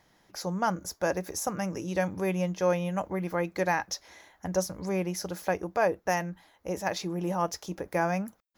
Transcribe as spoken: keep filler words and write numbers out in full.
or months, but if it's something that you don't really enjoy and you're not really very good at and doesn't really sort of float your boat, then it's actually really hard to keep it going.